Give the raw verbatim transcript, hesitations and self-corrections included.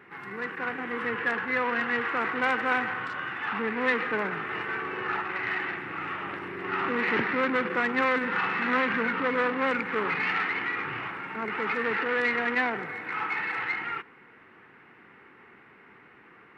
Nuestra manifestación en esta plaza demuestra que el pueblo español no es un pueblo muerto al que se le puede engañar.